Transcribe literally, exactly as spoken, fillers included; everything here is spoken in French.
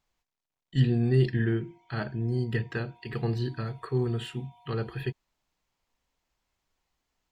Il naît le à Niigata et grandit à Kōnosu dans la préfecture.